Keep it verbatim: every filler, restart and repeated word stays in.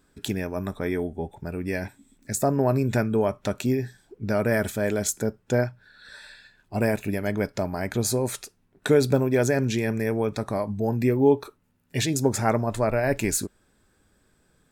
kinél vannak a jogok, mert ugye ezt annó a Nintendo adta ki, de a Rare fejlesztette, a Rare-t ugye megvette a Microsoft, közben ugye az em gé em-nél voltak a Bond jogok, és Xbox háromszázhatvanra elkészült